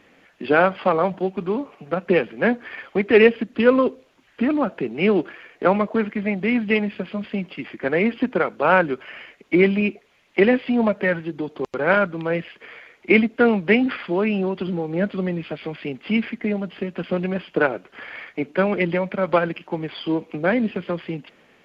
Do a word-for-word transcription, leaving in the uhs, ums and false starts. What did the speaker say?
já falar um pouco do, da tese, né? O interesse pelo, pelo Ateneu é uma coisa que vem desde a iniciação científica, né? Esse trabalho, ele, ele é sim uma tese de doutorado, mas ele também foi, em outros momentos, uma iniciação científica e uma dissertação de mestrado. Então, ele é um trabalho que começou na iniciação científica,